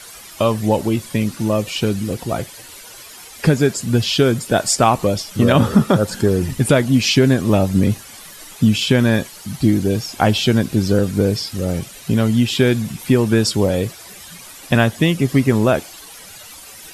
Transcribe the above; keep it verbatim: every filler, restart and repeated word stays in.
of what we think love should look like. Because it's the shoulds that stop us, you right. know? That's good. It's like, you shouldn't love me. You shouldn't do this. I shouldn't deserve this. Right. You know, you should feel this way. And I think if we can let